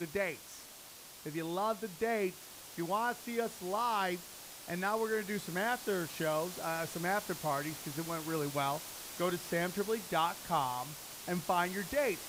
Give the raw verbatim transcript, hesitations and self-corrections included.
the dates. If you love the dates, if you want to see us live, and now we're going to do some after shows, uh, some after parties, because it went really well, go to sam tripoli dot com and find your dates.